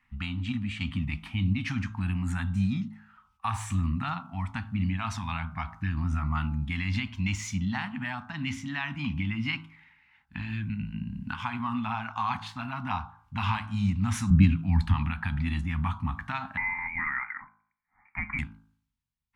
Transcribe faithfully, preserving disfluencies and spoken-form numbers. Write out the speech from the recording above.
bencil bir şekilde kendi çocuklarımıza değil, aslında ortak bir miras olarak baktığımız zaman gelecek nesiller veyahut da nesiller değil, gelecek e, hayvanlar, ağaçlara da daha iyi nasıl bir ortam bırakabiliriz diye bakmakta